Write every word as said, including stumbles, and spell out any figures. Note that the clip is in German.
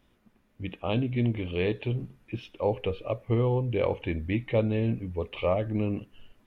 Mit einigen Geräten ist auch das Abhören der auf den B-Kanälen übertragenen